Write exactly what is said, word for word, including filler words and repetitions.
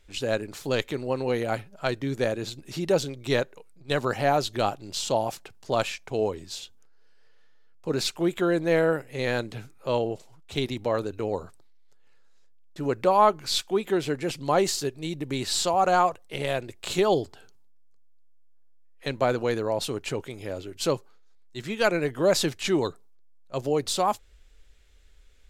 that in Flick, and one way I, I do that is he doesn't get, never has gotten soft plush toys. Put a squeaker in there and, oh, Katie, bar the door. To a dog, squeakers are just mice that need to be sought out and killed. And by the way, they're also a choking hazard. So if you got an aggressive chewer, avoid soft